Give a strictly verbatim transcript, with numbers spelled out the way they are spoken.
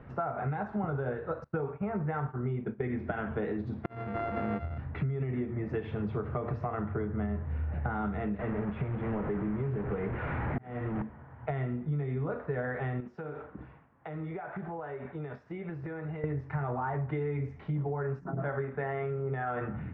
stuff. And that's one of the, so hands down for me, the biggest benefit is just community of musicians who are focused on improvement um, and, and, and changing what they do musically. And, and, you know, you look there and so, and you got people like, you know, Steve is doing his kind of live gigs, keyboard and stuff, everything, you know, and